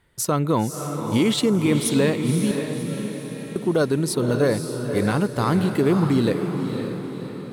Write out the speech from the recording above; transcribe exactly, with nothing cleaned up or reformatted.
அரசாங்கம் Asian கேம்ஸ்ல India கூடாதுன்னு சொன்னத என்னால தாங்கிக்கவே முடியல.